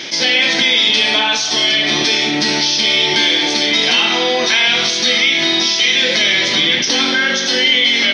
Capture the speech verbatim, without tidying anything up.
Save me if I swing, she bends me. I don't have to speak. She defends me. A trucker scream.